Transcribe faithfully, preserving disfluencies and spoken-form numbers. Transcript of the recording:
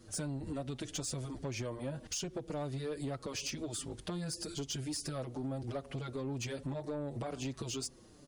cen na dotychczasowym poziomie przy poprawie jakości usług. To jest rzeczywisty argument, dla którego ludzie mogą bardziej korzystać